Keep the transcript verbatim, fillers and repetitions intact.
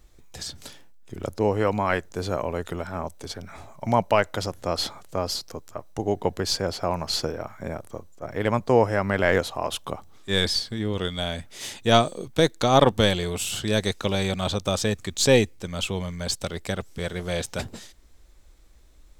itsensä. Kyllä tuo omaa itsensä oli, kyllä hän otti sen oman paikkansa taas, taas tota, pukukopissa ja saunassa ja, ja tota, ilman tuohia meillä ei olisi hauskaa. Jes, juuri näin. Ja Pekka Arbelius, jääkiekkoleijona sata seitsemänkymmentäseitsemän, Suomen mestari Kärppien riveistä.